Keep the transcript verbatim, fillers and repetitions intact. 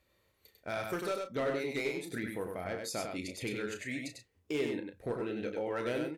Uh, first up, Guardian Games, three forty-five Southeast Taylor Street in Portland, Oregon.